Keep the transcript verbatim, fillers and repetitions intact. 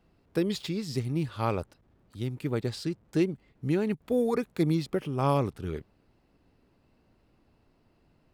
تٔمس چھ یہ ذہنی حالت ییٚمہ کہ وجہ سۭتۍ تٔمۍ میٲنۍ پوٗرٕ قمیضہ پیٹھ لال ترٲوو۔